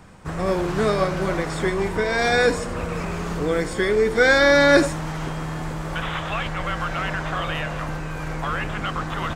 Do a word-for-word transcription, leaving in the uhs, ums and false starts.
Oh no, I'm going extremely fast. I'm going extremely fast. This is Flight November niner Charlie Echo. Our engine number two is